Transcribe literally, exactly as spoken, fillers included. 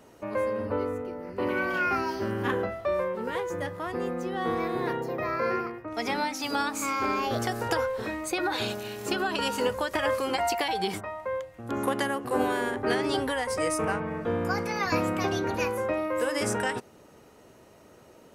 するんですけどね。あ、いました。こんにちは。お邪魔します。ちょっと狭い狭いですね。孝太郎くんが近いです。孝太郎くんは何人暮らしですか？孝太郎は一人暮らしです。どうですか？